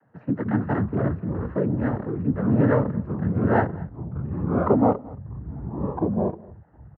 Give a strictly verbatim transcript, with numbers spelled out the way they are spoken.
Como, como